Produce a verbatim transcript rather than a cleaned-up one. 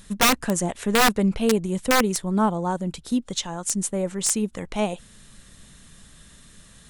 back Cosette, for they have been paid. The authorities will not allow them to keep the child since they have received their pay.